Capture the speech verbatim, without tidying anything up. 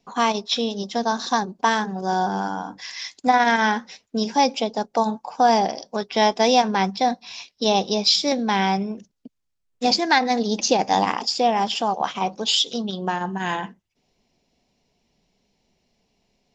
夸一句你做的很棒了，那你会觉得崩溃，我觉得也蛮正，也也是蛮也是蛮能理解的啦。虽然说我还不是一名妈妈。